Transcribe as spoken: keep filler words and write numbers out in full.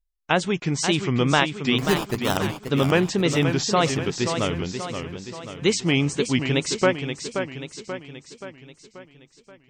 As we can see from the map D, the momentum is indecisive at this moment. This means that we can expect